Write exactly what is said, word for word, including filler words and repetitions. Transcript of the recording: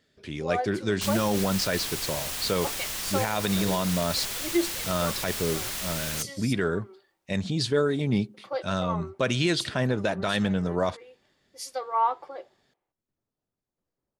Like there, there's no one size fits all. So okay, so you have an Elon Musk uh, type of uh, leader, and he's very unique, um, but he is kind of that diamond in the rough. This is the raw clip.